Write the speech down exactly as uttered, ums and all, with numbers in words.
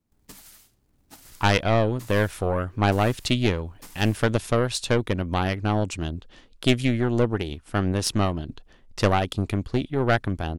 I owe, therefore, my life to you, and for the first token of my acknowledgment, give you your liberty from this moment, till I can complete your recompense.